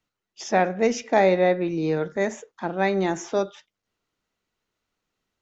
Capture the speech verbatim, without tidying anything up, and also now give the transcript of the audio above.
Sardexka erabili ordez arraina zotz